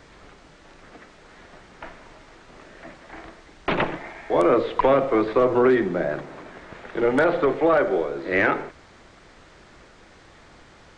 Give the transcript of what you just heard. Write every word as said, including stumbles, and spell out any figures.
What a spot for a submarine man. In a nest of flyboys. Yeah.